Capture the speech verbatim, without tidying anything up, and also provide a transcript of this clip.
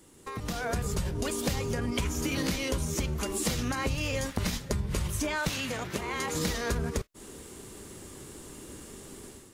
Whisper your nasty little secrets in my ear. Tell me your passion.